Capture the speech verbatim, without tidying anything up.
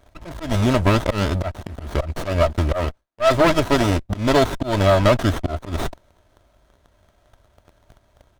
Working for the university, or not the university, I'm saying that because I, I was working for the, the middle school and the elementary school for the